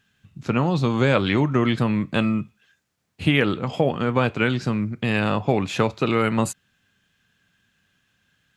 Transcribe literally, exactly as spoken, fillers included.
För den var så välgjord och liksom en hel, vad heter det, liksom eh, whole shot eller vad man